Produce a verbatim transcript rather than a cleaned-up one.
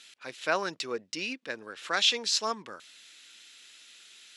I fell into a deep and refreshing slumber.